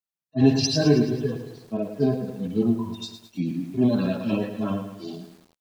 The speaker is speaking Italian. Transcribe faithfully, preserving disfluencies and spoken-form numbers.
È necessario ripetere questa separazione per ragioni consistenti prima della quale Kant